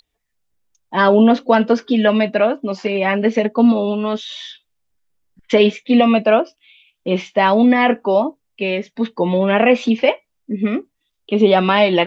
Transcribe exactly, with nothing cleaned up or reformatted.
a unos cuantos kilómetros, no sé, han de ser como unos seis kilómetros, está un arco que es pues como un arrecife, uh-huh, que se llama el,